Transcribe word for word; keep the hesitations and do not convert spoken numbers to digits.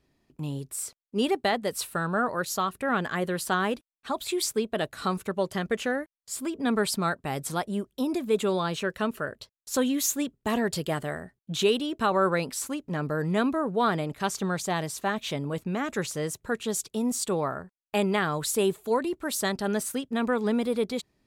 needs. Need a bed that's firmer or softer on either side? Helps you sleep at a comfortable temperature? Sleep Number Smart Beds let you individualize your comfort, so you sleep better together. J D Power ranks Sleep Number number one in customer satisfaction with mattresses purchased in-store. And now, save forty percent on the Sleep Number Limited Edition.